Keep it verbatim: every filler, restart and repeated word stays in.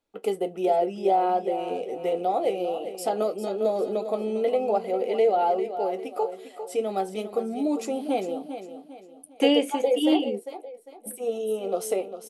porque es del día a día, de, de no, de, o sea, no, no, no, no con un lenguaje elevado y poético, sino más bien con mucho ingenio. ¿Qué Sí, te sí, parece? sí. Sí, no sé.